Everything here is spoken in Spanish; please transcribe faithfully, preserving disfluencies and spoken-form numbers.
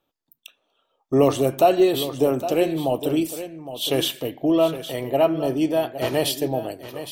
Los detalles del tren motriz se especulan en gran medida en este momento.